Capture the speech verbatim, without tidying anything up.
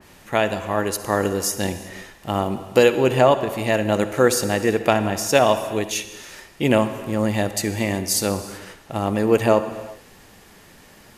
Probably the hardest part of this thing. Um, but it would help if you had another person. I did it by myself, which, you know, you only have two hands, so um, it would help